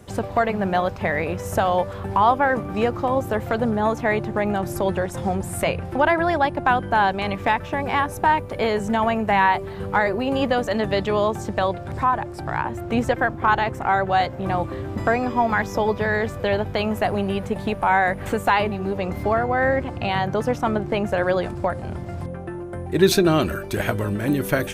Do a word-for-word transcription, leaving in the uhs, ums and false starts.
Supporting the military, so all of our vehicles, they're for the military to bring those soldiers home safe. What I really like about the manufacturing aspect is knowing that all right, we need those individuals to build products for us. These different products are what, you know, bring home our soldiers. They're the things that we need to keep our society moving forward, and those are some of the things that are really important. It is an honor to have our manufacturing